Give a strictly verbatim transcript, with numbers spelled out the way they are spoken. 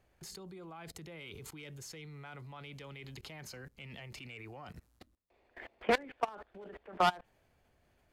would still be alive today if we had the same amount of money donated to cancer in nineteen eighty-one. Terry Fox would have survived